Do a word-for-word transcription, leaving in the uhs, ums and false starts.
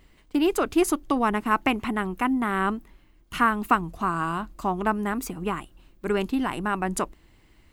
ทีนี้จุดที่สุดตัวนะคะเป็นผนังกั้นน้ำทางฝั่งขวาของลำน้ำเสียวใหญ่บริเวณที่ไหลมาบรรจบ